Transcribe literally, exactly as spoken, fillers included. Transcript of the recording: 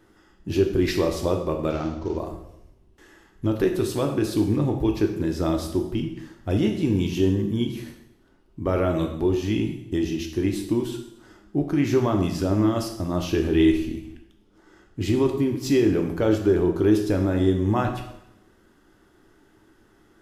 že prišla svadba baránková. Na tejto svadbe sú mnohopočetné zástupy a jediný ženích, baránok Boží, Ježiš Kristus, ukrižovaný za nás a naše hriechy. Životným cieľom každého kresťana je mať